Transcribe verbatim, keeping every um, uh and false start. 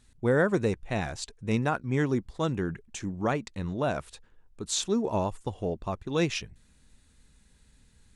Wherever they passed, they not merely plundered to right and left, but slew off the whole population.